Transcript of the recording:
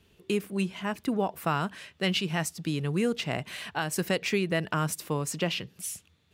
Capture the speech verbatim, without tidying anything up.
If we have to walk far, then she has to be in a wheelchair. Uh, so Fed three then asked for suggestions.